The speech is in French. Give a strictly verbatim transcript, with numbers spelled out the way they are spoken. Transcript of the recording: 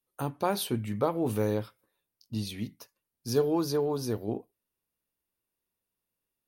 Impasse du Barreau Vert, dix-huit, zéro zéro zéro